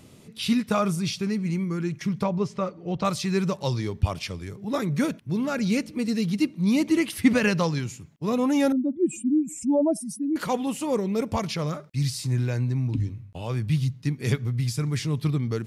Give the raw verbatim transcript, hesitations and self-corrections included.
Kil tarzı işte ne bileyim böyle kül tablası da o tarz şeyleri de alıyor, parçalıyor. Ulan göt bunlar yetmedi de gidip niye direkt fibere dalıyorsun? Ulan onun yanında bir sürü sulama sistemi kablosu var, onları parçala. Bir sinirlendim bugün. Abi bir gittim ev, bilgisayarın başına oturdum böyle